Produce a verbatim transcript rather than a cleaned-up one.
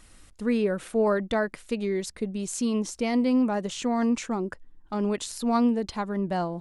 Three or four dark figures could be seen standing by the shorn trunk on which swung the tavern bell.